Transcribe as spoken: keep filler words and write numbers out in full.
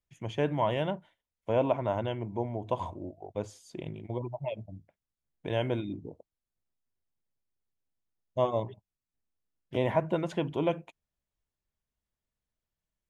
في مشاهد معينه، فيلا احنا هنعمل بوم وطخ وبس، يعني مجرد ما احنا بنعمل. اه، يعني حتى الناس كانت بتقول لك